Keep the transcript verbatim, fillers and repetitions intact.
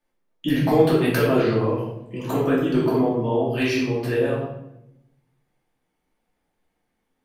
Il compte un état-major, une compagnie de commandement régimentaire.